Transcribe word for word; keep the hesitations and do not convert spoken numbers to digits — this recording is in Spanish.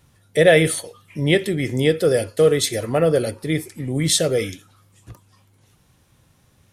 Era hijo, nieto y bisnieto de actores y hermano de la actriz Louisa Bailey.